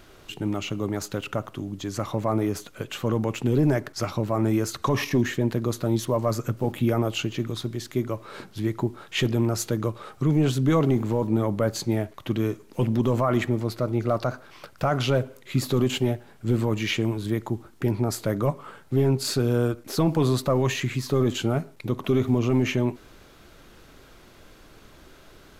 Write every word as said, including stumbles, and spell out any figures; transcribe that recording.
naszego miasteczka, gdzie zachowany jest czworoboczny rynek, zachowany jest kościół świętego Stanisława z epoki Jana trzeciego Sobieskiego z wieku siedemnastego, również zbiornik wodny obecnie, który odbudowaliśmy w ostatnich latach, także historycznie wywodzi się z wieku piętnastego, więc są pozostałości historyczne, do których możemy się